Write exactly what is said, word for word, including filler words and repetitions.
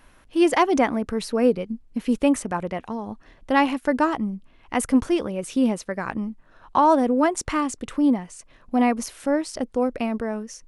He is evidently persuaded, if he thinks about it at all, that I have forgotten, as completely as he has forgotten, all that once passed between us when I was first at Thorpe Ambrose.